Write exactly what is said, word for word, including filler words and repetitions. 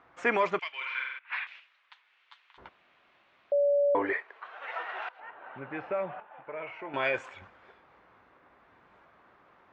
И можно побольше. Написал? Прошу, маэстро.